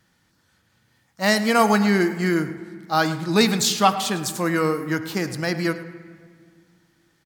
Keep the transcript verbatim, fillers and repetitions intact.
And you know, when you you, uh, you leave instructions for your, your kids, maybe you're